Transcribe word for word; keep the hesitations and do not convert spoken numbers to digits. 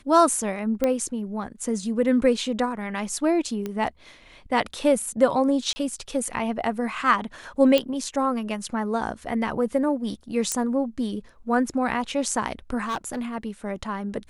Well, sir, embrace me once as you would embrace your daughter, and I swear to you that that kiss, the only chaste kiss I have ever had, will make me strong against my love, and that within a week your son will be once more at your side, perhaps unhappy for a time, but